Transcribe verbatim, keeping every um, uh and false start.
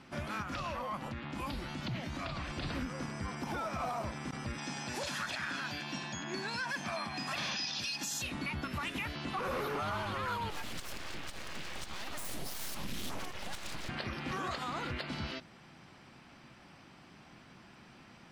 Eat shit, Never Biker!